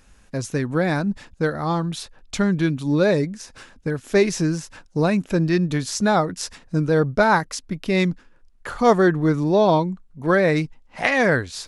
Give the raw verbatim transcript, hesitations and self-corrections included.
As they ran, their arms turned into legs, their faces lengthened into snouts, and their backs became covered with long gray hairs.